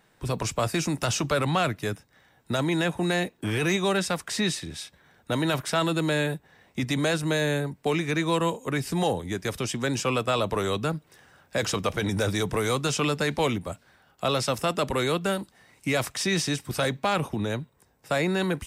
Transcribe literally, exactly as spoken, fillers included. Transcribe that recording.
που θα προσπαθήσουν τα σούπερ μάρκετ να μην έχουν γρήγορες αυξήσεις, να μην αυξάνονται με, οι τιμές με πολύ γρήγορο ρυθμό, γιατί αυτό συμβαίνει σε όλα τα άλλα προϊόντα, έξω από τα πενήντα δύο προϊόντα, σε όλα τα υπόλοιπα. Αλλά σε αυτά τα προϊόντα οι αυξήσεις που θα υπάρχουν θα είναι με